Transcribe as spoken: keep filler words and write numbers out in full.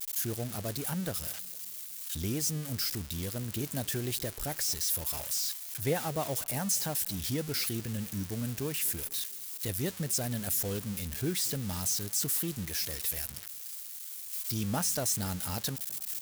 Führung aber die andere. Lesen und Studieren geht natürlich der Praxis voraus. Wer aber auch ernsthaft die hier beschriebenen Übungen durchführt, der wird mit seinen Erfolgen in höchstem Maße zufriedengestellt werden. Die Mastasnan Atem